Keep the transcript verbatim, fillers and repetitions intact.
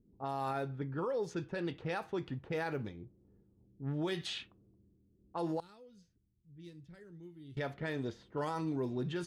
Uh, the girls attend a Catholic academy, which allows the entire movie to have kind of the strong religious